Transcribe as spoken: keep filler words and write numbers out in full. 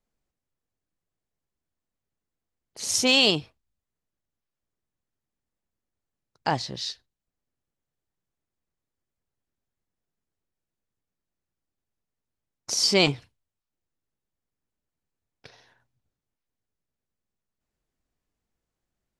Sim, achas? Sim.